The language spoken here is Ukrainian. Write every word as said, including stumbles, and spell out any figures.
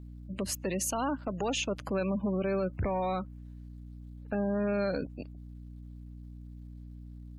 або в сторісах, або ж от коли ми говорили про е,